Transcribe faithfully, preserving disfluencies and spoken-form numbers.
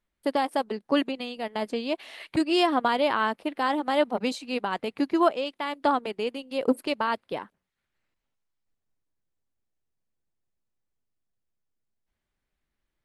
से तो ऐसा बिल्कुल भी नहीं करना चाहिए, क्योंकि ये हमारे आखिरकार हमारे भविष्य की बात है, क्योंकि वो एक टाइम तो हमें दे देंगे, उसके बाद क्या।